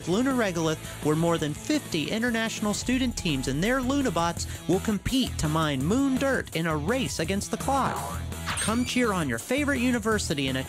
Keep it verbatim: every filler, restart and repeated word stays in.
Lunar Regolith, where more than fifty international student teams and their Lunabots will compete to mine moon dirt in a race against the clock. Come cheer on your favorite university in a